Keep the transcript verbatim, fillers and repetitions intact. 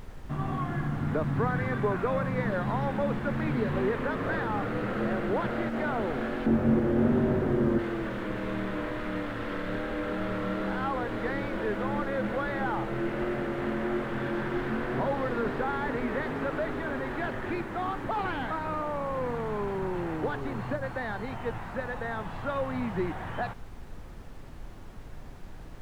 The front end will go in the air almost immediately. It's up now, and watch it go. Alan Gaines is on his way out. Over to the side, he's exhibition, and he just keeps on pulling. Oh! Watch him set it down. He could set it down so easy. That's